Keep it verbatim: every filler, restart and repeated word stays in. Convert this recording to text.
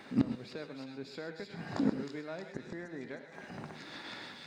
Number seven on this circuit, Ruby Light, the clear leader.